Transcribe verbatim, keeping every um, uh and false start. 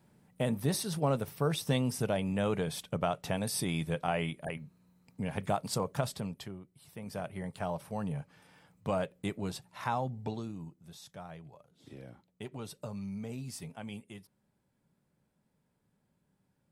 And this is one of the first things that I noticed about Tennessee that I, I you know, had gotten so accustomed to things out here in California, but it was how blue the sky was. Yeah. It was amazing. I mean, it